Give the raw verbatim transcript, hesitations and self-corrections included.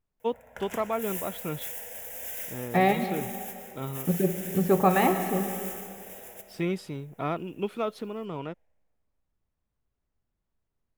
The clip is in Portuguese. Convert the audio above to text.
Tô, tô trabalhando bastante. É, e você? É? Aham. No seu, no seu comércio? Sim, sim. Ah, no final de semana não, né?